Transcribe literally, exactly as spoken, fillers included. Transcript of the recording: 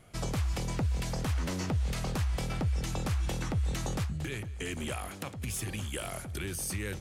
B M A Tapicería trece